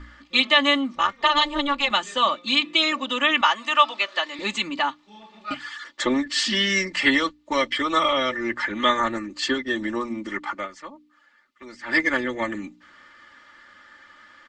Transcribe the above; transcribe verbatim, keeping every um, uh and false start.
일단은 막강한 현역에 맞서 일 대일 구도를 만들어 보겠다는 의지입니다. 정치 개혁과 변화를 갈망하는 지역의 민원들을 받아서 그런 걸 잘 해결하려고 하는